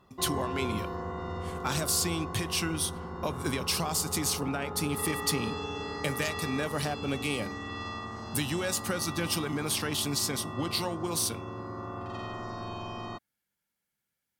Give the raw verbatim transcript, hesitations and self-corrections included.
to Armenia. I have seen pictures of the atrocities from nineteen fifteen, and that can never happen again. The U S presidential administration since Woodrow Wilson